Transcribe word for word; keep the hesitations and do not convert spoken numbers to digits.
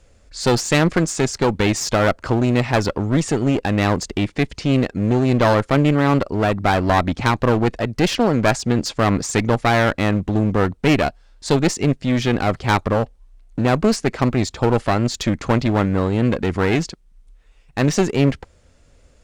So San Francisco-based startup Kalina has recently announced a fifteen million dollars funding round led by Lobby Capital with additional investments from SignalFire and Bloomberg Beta. So this infusion of capital now boosts the company's total funds to twenty-one million dollars that they've raised, and this is aimed